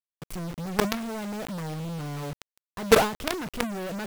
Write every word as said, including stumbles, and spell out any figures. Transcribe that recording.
niguo maheane mawoni mao. Andũ a kĩama kĩmwe